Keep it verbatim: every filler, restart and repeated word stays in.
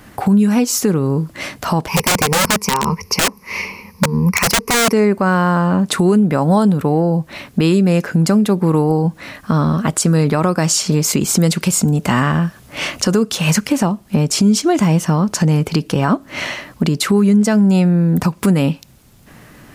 공유할수록 더 배가 되는 거죠. 그렇죠? 음, 가족분들과 좋은 명언으로 매일매일 긍정적으로 어, 아침을 열어가실 수 있으면 좋겠습니다. 저도 계속해서 예, 진심을 다해서 전해드릴게요. 우리 조윤정님 덕분에